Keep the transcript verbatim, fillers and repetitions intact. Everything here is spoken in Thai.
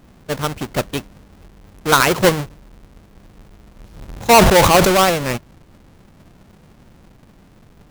จะทำผิดกับอีกหลายคนครอบครัวเขาจะว่ายังไง